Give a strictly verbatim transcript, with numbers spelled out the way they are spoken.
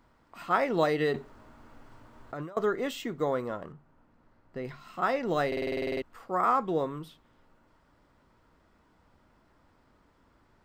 highlighted another issue going on. They highlighted problems